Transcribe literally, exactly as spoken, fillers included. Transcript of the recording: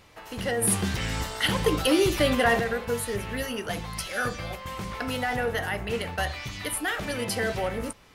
because I don't think anything that I've ever posted is really like terrible. I mean, I know that I made it, but it's not really terrible.